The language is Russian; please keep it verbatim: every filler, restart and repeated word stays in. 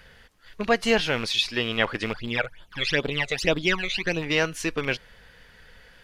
Мы поддерживаем осуществление необходимых мер, включая принятие всеобъемлющей конвенции по международному